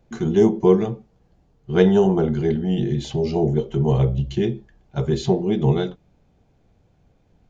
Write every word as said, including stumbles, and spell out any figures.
Que Léopold, régnant malgré lui et songeant ouvertement à abdiquer, avait sombré dans l'alcoolisme.